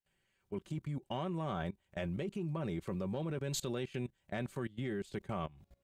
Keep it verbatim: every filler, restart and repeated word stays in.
will keep you online and making money from the moment of installation and for years to come.